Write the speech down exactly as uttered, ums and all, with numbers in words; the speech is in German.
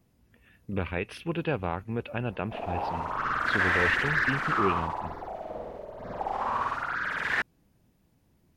Beheizt wurde der Wagen mit einer Dampfheizung, zur Beleuchtung dienten Öllampen.